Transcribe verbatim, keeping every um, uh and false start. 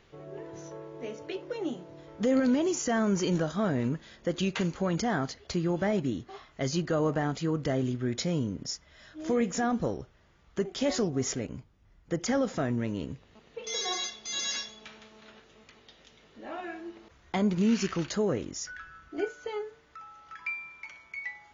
There's Big Winnie. There are many sounds in the home that you can point out to your baby as you go about your daily routines. For example, the kettle whistling, the telephone ringing, Hello. and musical toys. Listen.